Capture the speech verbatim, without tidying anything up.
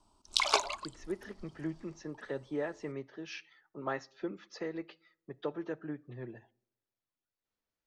Die zwittrigen Blüten sind radiärsymmetrisch und meist fünfzählig mit doppelter Blütenhülle.